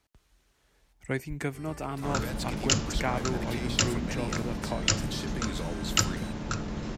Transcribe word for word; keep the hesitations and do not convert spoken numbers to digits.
Roedd hi'n gyfnod anodd a'r gwynt garw oedd yn brwydro gyda'r coed.